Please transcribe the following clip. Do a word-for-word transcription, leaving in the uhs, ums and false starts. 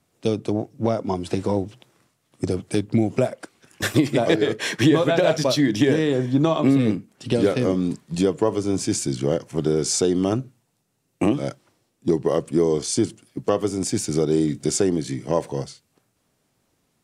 the the white mums, they go with a, they're more black. Like, yeah, yeah, with like the that, attitude, yeah. yeah. You know what I'm mm. saying? Do you, get yeah, what I'm saying? Um, do you have brothers and sisters, right, for the same man? Mm? Like, your, your, sis, your brothers and sisters, are they the same as you, half caste?